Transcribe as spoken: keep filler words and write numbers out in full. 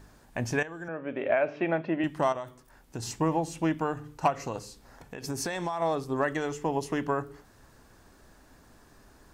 And today we're going to review the As Seen on T V product, the Swivel Sweeper Touchless. It's the same model as the regular Swivel Sweeper,